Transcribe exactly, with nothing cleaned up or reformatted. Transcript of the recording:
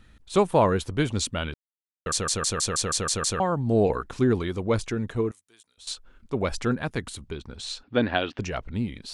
So far as the businessman is far more clearly the Western code of business, the Western ethics of business, than has the Japanese.